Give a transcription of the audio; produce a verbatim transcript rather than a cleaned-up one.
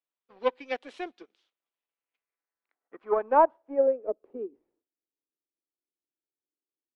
looking at the symptoms. If you are not feeling a peace,